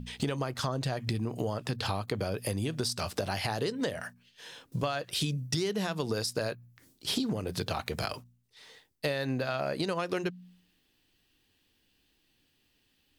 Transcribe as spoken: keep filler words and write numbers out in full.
you know, my contact didn't want to talk about any of the stuff that I had in there. But he did have a list that he wanted to talk about. And, uh, you know, I learned to